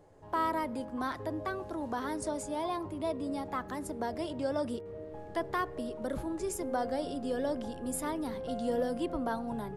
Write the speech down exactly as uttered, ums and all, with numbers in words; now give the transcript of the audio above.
paradigma tentang perubahan sosial yang tidak dinyatakan sebagai ideologi, tetapi berfungsi sebagai ideologi, misalnya ideologi pembangunan.